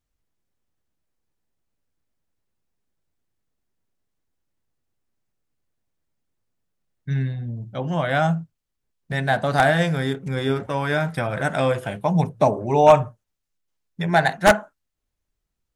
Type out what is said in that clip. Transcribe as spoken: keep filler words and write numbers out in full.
Ừ, đúng rồi á, nên là tôi thấy người người yêu tôi á, trời đất ơi phải có một tủ luôn, nhưng mà lại rất